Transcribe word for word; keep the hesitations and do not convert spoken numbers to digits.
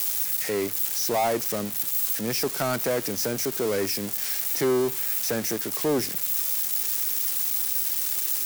a slide from initial contact and centric relation to centric occlusion.